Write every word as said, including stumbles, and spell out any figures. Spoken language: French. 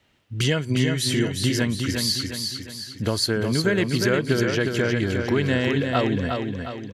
Bienvenue, Bienvenue sur Design Plus. Dans ce Dans nouvel ce épisode, épisode j'accueille Gwenaëlle Aoumé.